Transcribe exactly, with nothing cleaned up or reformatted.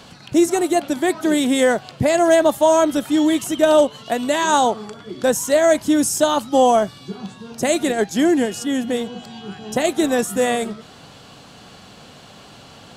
He's going to get the victory here. Panorama Farms a few weeks ago, and now the Syracuse sophomore taking it, or junior, excuse me, taking this thing.